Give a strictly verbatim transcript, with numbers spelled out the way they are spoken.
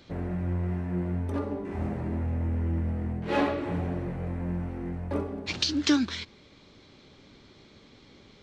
Então...